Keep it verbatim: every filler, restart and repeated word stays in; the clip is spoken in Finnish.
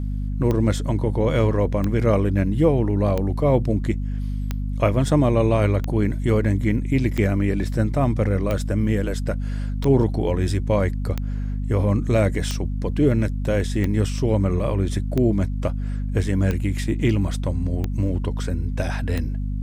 Nurmes on koko Euroopan virallinen joululaulukaupunki, aivan samalla lailla kuin joidenkin ilkeämielisten tamperelaisten mielestä Turku olisi paikka, johon lääkesuppo työnnettäisiin, jos Suomella olisi kuumetta esimerkiksi ilmastonmuutoksen tähden.